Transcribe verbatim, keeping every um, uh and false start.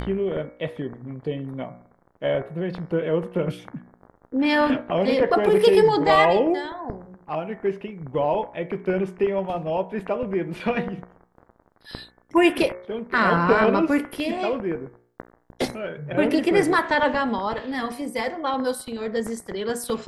aquilo é, é filme, não tem, não. É totalmente, um tan- é outro Thanos. Meu A única Deus. Mas por coisa que que é que mudaram igual, então? a única coisa que é igual é que o Thanos tem uma manopla e estala o dedo, só isso. Porque. Então é o Ah, mas Thanos por que estala o que? dedo. É é a Por que única que eles coisa. mataram a Gamora? Não, fizeram lá o meu Senhor das Estrelas